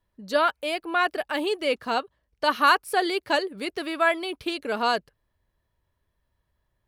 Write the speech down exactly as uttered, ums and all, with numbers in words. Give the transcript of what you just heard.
जँ एकमात्र अहीँ देखब तँ हाथसँ लिखल वित्त विवरणी ठीक रहत।